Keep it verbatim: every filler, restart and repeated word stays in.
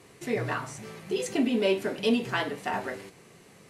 For your mouse. These can be made from any kind of fabric.